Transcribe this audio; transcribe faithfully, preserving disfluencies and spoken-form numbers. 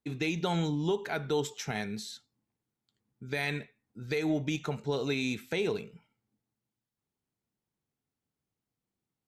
if they don't look at those trends, then they will be completely failing.